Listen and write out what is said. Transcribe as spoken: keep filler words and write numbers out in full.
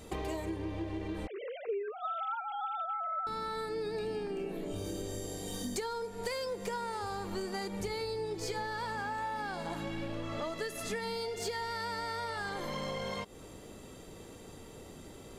Don't think of the danger or the stranger.